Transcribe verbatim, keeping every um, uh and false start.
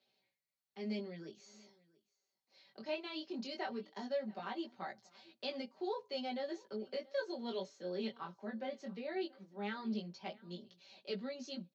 and then release. Okay, now you can do that with other body parts. And the cool thing, I know this, it feels a little silly and awkward, but it's a very grounding technique. It brings you